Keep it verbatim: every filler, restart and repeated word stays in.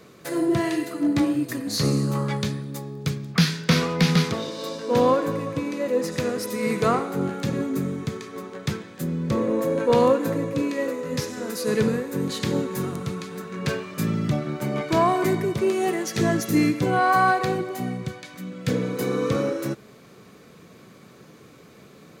Tomé con mi canción, porque quieres castigarme, porque quieres hacerme llorar, porque quieres castigarme.